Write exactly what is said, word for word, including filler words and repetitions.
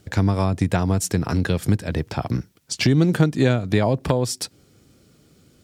Kamera, die damals den Angriff miterlebt haben. Streamen könnt ihr The Outpost